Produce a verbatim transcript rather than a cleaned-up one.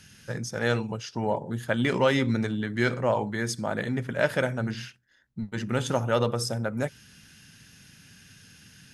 إنسانية للمشروع ويخليه قريب من اللي بيقرأ أو بيسمع، لأن في الآخر إحنا مش مش بنشرح رياضة بس، إحنا بنحكي